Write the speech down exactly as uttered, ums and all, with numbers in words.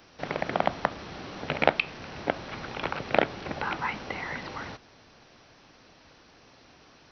About right there is where